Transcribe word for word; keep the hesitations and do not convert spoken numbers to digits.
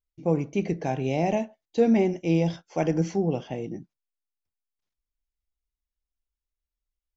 politike karrière te min each foar de gefoelicheden.